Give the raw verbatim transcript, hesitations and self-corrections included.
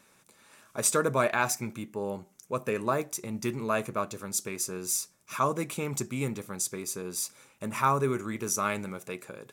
I started by asking people what they liked and didn't like about different spaces, how they came to be in different spaces, and how they would redesign them if they could.